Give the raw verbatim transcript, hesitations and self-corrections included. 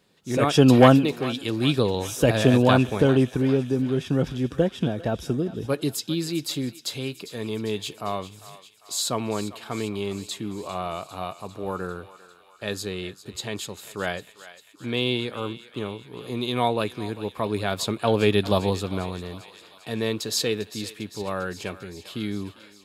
You're Section not technically one, illegal. Section one thirty-three of the Immigration Refugee Protection Act, absolutely. But it's easy to take an image of someone coming into uh, a border as a potential threat, may or, you know, in, in all likelihood will probably have some elevated levels of melanin, and then to say that these people are jumping the queue,